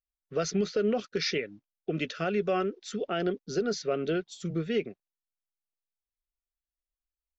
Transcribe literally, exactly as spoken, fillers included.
Was muss denn noch geschehen, um die Taliban zu einem Sinneswandel zu bewegen?